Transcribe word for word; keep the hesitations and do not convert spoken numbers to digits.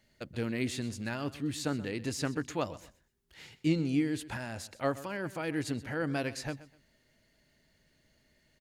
donations now through Sunday, December twelfth. In years past, our firefighters and paramedics have